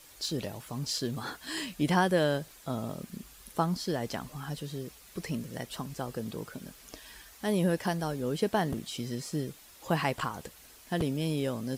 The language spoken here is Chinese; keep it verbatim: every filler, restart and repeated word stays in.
治疗方式嘛，以他的呃方式来讲的话，他就是不停的在创造更多可能。那你会看到有一些伴侣其实是会害怕的，它里面也有那